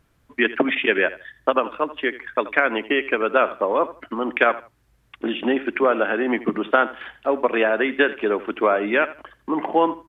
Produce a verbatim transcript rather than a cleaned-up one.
بێتوشیە بێ طبعا خەڵکێک خەڵکانێکەیە کە بەداستەوە من کە لجنەی فتووە لە هەرێمی کوردستان ئەو بڕیارەی دەرکرە و فتواییە من خۆم